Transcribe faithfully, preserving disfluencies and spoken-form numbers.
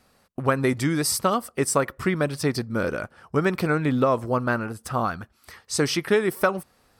when they do this stuff, it's like premeditated murder. Women can only love one man at a time. So she clearly fell